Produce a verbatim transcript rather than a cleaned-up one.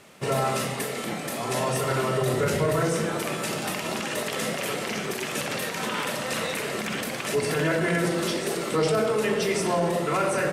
Vamos a ver tu performance. Ускоряем. До штатным числом двадцать.